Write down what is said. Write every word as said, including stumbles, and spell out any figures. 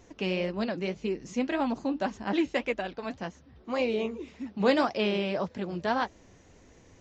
que, bueno, decir, siempre vamos juntas. Alicia, ¿qué tal? ¿Cómo estás? Muy bien. Bueno, eh, os preguntaba,